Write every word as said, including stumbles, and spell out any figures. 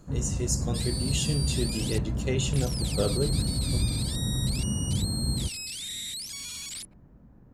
is his contribution to the education of the public.